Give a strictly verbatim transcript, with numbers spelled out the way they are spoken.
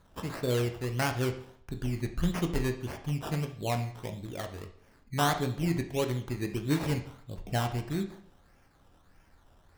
So it's a matter to be the principle of distinction of one from the other, not indeed according to the division of capital,